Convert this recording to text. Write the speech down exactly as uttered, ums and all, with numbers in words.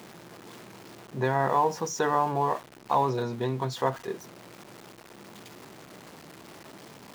There are also several more houses being constructed.